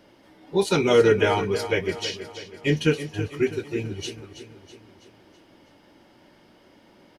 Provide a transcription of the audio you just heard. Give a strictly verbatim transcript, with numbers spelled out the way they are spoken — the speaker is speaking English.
Also loaded down with baggage, entered and greeted the Englishmen.